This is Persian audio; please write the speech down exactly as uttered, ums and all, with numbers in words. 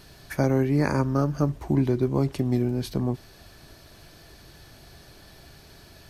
فراری عمم هم پول داده وای که میدونسته ما